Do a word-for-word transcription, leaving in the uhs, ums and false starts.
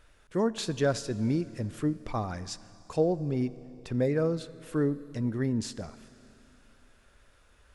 George suggested meat and fruit pies, cold meat, tomatoes, fruit, and green stuff.